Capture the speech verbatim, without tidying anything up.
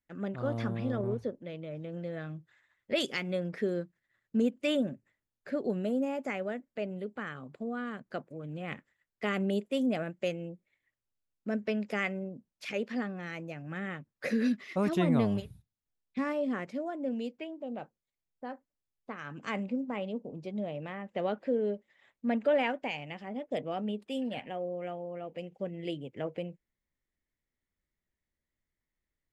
มันอ๋อก็ทำให้เรารู้สึกเหนื่อยๆเนืองๆและอีกอันหนึ่งคือมีตติ้งคืออุ่นไม่แน่ใจว่าเป็นหรือเปล่าเพราะว่ากับอุ่นเนี่ยการมีตติ้งเนี่ยมันเป็นมันเป็นการใช้พลังงานอย่างมากคือเออถ้าจริงเหรอวันหนึ่งมีใช่ค่ะถ้าวันหนึ่งมีตติ้งเป็นแบบสักสามอันขึ้นไปนี่โหอุ่นจะเหนื่อยมากแต่ว่าคือมันก็แล้วแต่นะคะถ้าเกิดว่ามีตติ้งเนี่ยเราเราเราเป็นคนลีดเราเป็น